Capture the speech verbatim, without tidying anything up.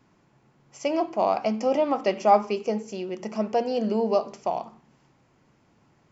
Singapore and told him of the job vacancy with the company Lu worked for